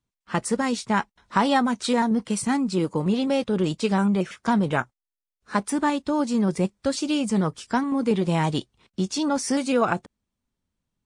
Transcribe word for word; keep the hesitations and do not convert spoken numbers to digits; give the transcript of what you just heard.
発売したハイアマチュア向け さんじゅうごミリメートル 一眼レフカメラ。発売当時の Z シリーズの基幹モデルであり、いちの数字を後